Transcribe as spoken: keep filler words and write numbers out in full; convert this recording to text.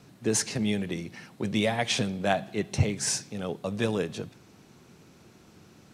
this community with the action that it takes, you know, a village of